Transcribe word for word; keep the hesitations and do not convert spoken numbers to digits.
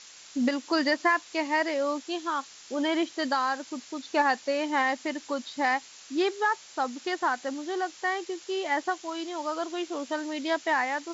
बिल्कुल, जैसे आप कह रहे हो कि हाँ, उन्हें रिश्तेदार कुछ-कुछ कहते हैं, फिर कुछ है। ये बात सबके साथ है, मुझे लगता है क्योंकि ऐसा कोई नहीं होगा अगर कोई सोशल मीडिया पे आया तो